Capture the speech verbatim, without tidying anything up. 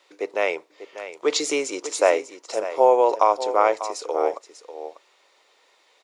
Mid-name. Which is easier to say, temporal arteritis or